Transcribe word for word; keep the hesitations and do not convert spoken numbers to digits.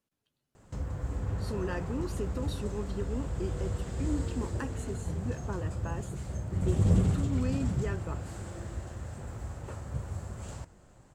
Son lagon s'étend sur environ et est uniquement accessible par la passe de Tuweyava.